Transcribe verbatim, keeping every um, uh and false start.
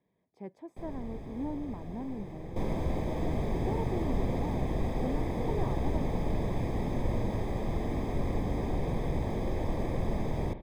제 첫사랑을 우연히 만났는데 떨어지는 거라 그냥 폰을 안